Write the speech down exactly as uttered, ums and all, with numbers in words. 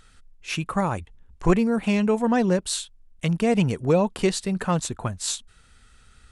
she cried, putting her hand over my lips and getting it well kissed in consequence.